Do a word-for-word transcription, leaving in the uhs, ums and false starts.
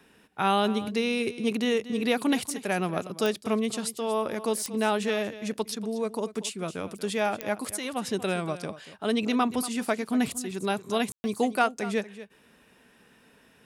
Ale někdy, někdy, někdy jako nechci trénovat a to je pro mě často jako signál, že, že potřebuju jako odpočívat, jo, protože já jako chci vlastně trénovat, jo, ale někdy mám pocit, že fakt jako nechci, že na to nechci ani koukat, takže